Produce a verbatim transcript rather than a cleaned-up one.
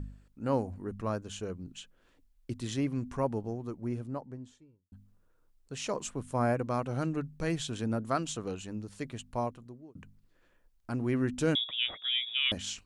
"No," replied the servants. "It is even probable that we have not been seen. The shots were fired about a hundred paces in advance of us in the thickest part of the wood, and we returned. Yes.